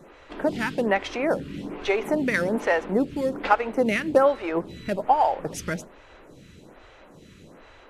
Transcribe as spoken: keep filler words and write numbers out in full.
could happen next year. Jason Barron says Newport, Covington, and Bellevue have all expressed